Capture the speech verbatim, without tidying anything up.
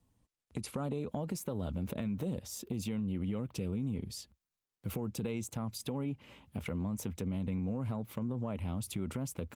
It's Friday, August eleventh, and this is your New York Daily News. Before today's top story, after months of demanding more help from the White House to address the